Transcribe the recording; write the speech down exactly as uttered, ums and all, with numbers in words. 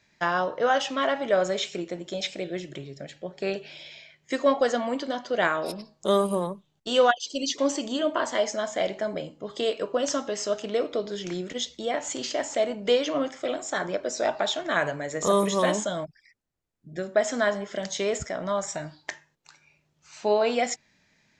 tal. Eu acho maravilhosa a escrita de quem escreveu os Bridgertons, porque fica uma coisa muito natural. Aham. E eu acho que eles conseguiram passar isso na série também. Porque eu conheço uma pessoa que leu todos os livros e assiste a série desde o momento que foi lançada. E a pessoa é apaixonada, mas essa Aham. frustração do personagem de Francesca, nossa, foi assim.